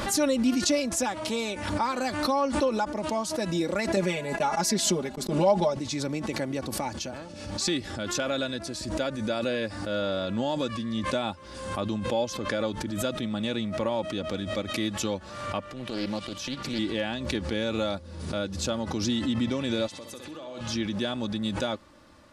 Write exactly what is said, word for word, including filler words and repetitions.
di Vicenza che ha raccolto la proposta di Rete Veneta. Assessore, questo luogo ha decisamente cambiato faccia, eh? Sì, c'era la necessità di dare eh, nuova dignità ad un posto che era utilizzato in maniera impropria per il parcheggio appunto dei motocicli e anche per eh, diciamo così i bidoni della spazzatura. Oggi ridiamo dignità